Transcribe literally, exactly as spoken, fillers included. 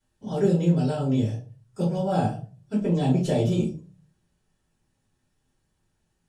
เอาเรื่องนี้มาเล่าเนี่ยก็เพราะว่ามันเป็นงานวิจัยที่